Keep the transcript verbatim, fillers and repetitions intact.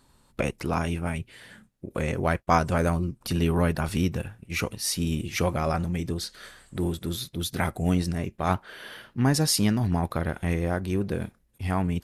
pet lá e vai. É, o iPad vai dar um de Leroy da vida, jo se jogar lá no meio dos, dos, dos, dos dragões, né, e pá. Mas assim, é normal, cara. É, a guilda realmente